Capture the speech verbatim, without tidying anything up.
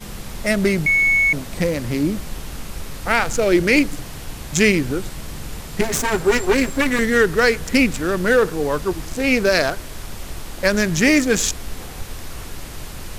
and be can he? All right, so he meets Jesus. He says, we, we figure you're a great teacher, a miracle worker. We see that. And then Jesus